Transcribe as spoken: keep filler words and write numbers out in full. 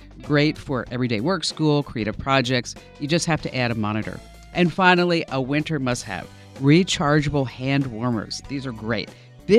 Great for everyday work, school, creative projects. You just have to add a monitor. And finally, a winter must-have, rechargeable hand warmers. These are great.